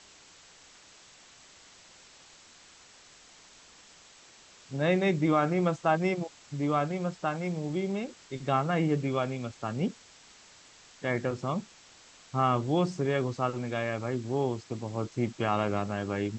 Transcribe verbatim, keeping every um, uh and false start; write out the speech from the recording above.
नहीं नहीं, दीवानी मस्तानी, दीवानी मस्तानी मूवी में एक गाना ही है, दीवानी मस्तानी टाइटल सॉन्ग। हाँ वो श्रेया घोषाल ने गाया है भाई, वो उसके बहुत ही प्यारा गाना है भाई।